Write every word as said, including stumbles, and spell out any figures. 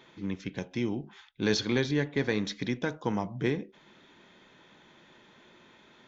significatiu, l'església queda inscrita com a Bé